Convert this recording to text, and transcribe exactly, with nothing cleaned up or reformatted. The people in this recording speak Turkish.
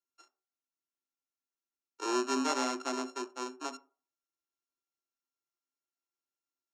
Olduğunda reenkarnasyon çalışmaz.